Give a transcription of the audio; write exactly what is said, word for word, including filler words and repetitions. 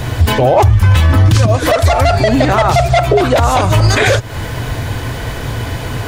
Oh. Ja, oh ja. Oh ja.